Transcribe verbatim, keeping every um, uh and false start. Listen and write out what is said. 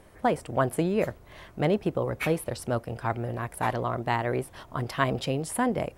replaced once a year. Many people replace their smoke and carbon monoxide alarm batteries on time change Sunday